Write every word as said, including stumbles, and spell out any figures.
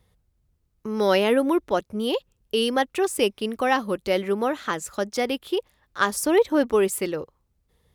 মই আৰু মোৰ পত্নীয়ে এইমাত্ৰ চেক ইন কৰা হোটেল ৰুমৰ সাজসজ্জা দেখি আচৰিত হৈ পৰিছিলোঁ।